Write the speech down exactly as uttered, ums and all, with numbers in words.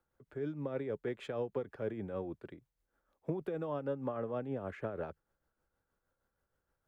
Film મારી અપેક્ષાઓ પર ખરી ન ઉતરી. હું તેનો આનંદ માણવાની આશા રાખ